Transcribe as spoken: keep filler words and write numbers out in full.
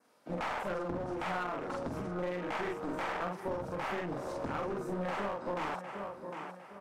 Tell them always how, she ran the business, I'm far from finished. I was in that car for